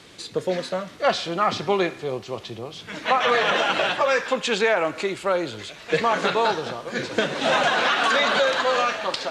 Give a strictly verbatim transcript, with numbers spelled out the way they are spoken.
Performance style? Yes, a nice buoyant field's what he does. Like the way, like the way he punches the air on key phrases. It's Michael Boulders, that, isn't it? Need more eye contact.